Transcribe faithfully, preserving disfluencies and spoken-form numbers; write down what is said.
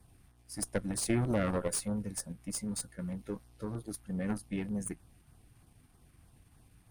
Se estableció la adoración del Santísimo Sacramento todos los primeros viernes de